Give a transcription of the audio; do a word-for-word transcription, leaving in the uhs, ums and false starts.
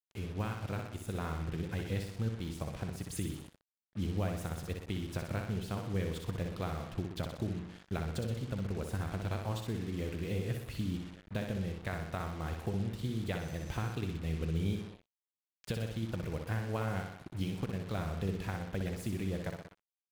เอวะรัฐอิสลามหรือ ไอ เอส เมื่อปี สองพันสิบสี่หญิงวัย สามสิบเอ็ด ปีจากรัฐนิวเซาท์เวลส์คนดังกล่าวถูกจับกุมหลังเจ้าหน้าที่ตำรวจสหพันธรัฐออสเตรเลียหรือ เอ เอฟ พี ได้ดำเนินการตามหมายค้นที่ยังแอนพาร์คลินในวันนี้เจ้าหน้าที่ตำรวจอ้างว่าหญิงคนดังกล่าวเดินทางไปยังซีเรียกับ